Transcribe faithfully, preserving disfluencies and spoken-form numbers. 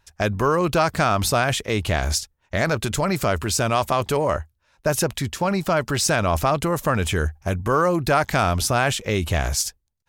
at burrow.com slash ACAST and up to twenty-five percent off outdoor. That's up to twenty-five percent off outdoor furniture at burrow.com slash ACAST.